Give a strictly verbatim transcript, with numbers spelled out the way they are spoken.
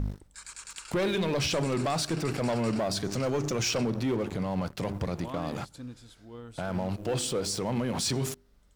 quelli non lasciavano il basket perché amavano il basket, noi a volte lasciamo Dio perché no, ma è troppo radicale. Eh, ma non posso essere, mamma mia, ma si può